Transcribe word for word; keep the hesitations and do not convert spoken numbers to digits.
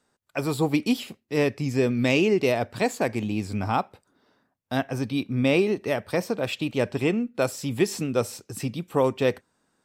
Also so wie ich äh, diese Mail der Erpresser gelesen habe, äh, also die Mail der Erpresser, da steht ja drin, dass sie wissen, dass C D Projekt